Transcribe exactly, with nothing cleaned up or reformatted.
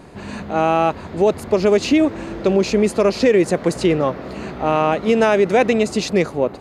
вод споживачів, тому що місто розширюється постійно, і на відведення стічних вод.